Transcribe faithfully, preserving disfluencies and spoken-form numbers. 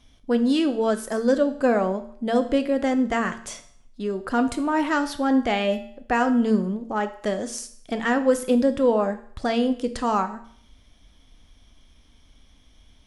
When you was a little girl, no bigger than that, you come to my house one day, about noon, like this, and I was in the door, playing guitar.